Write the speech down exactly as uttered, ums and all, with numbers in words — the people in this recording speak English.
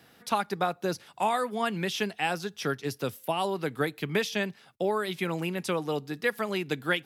talked about this. Our one mission as a church is to follow the Great Commission, or if you want to lean into it a little bit differently, the Great